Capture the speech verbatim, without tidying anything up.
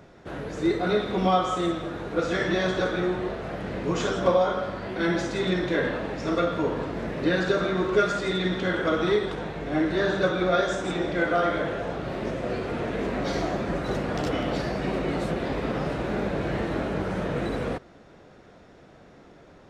Shri Anil Kumar Singh, President J S W Bhushan Power and Steel Limited, Sambalpur, J S W Utkal Steel Limited, Pradeep, and J S W I S P Limited, Raigad.